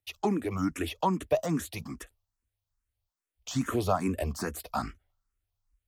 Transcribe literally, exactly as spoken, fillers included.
ungemütlich und beängstigend. Chico sah ihn entsetzt an.